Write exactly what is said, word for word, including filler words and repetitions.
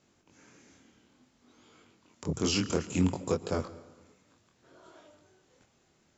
покажи картинку кота